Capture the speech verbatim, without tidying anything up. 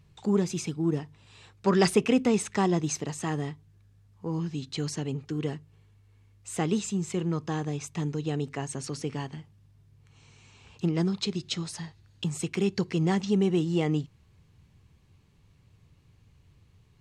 oscuras y segura, por la secreta escala disfrazada. Oh, dichosa aventura, salí sin ser notada, estando ya mi casa sosegada. En la noche dichosa, en secreto que nadie me veía ni...